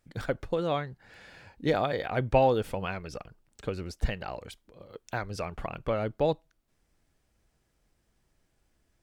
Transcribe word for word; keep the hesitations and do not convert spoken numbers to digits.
I put on, yeah, I, I bought it from Amazon because it was ten dollars, uh, Amazon Prime. But I bought